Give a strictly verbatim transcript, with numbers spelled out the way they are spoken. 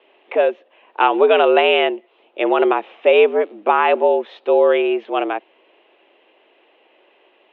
because um, we're going to land in one of my favorite Bible stories, one of my